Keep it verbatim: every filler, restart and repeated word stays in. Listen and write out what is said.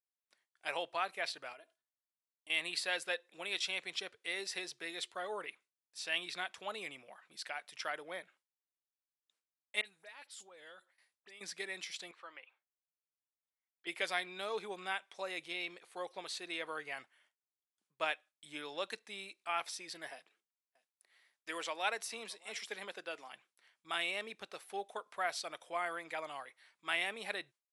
I had a whole podcast about it. And he says that winning a championship is his biggest priority, saying he's not twenty anymore. He's got to try to win. And that's where things get interesting for me. Because I know he will not play a game for Oklahoma City ever again. But you look at the offseason ahead. There was a lot of teams interested in him at the deadline. Miami put the full court press on acquiring Gallinari. Miami had a